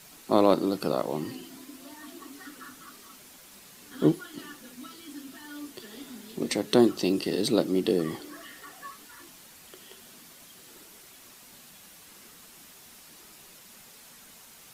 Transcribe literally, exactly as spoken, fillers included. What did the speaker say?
I like the look of that one. Oop. Which I don't think it has let me do.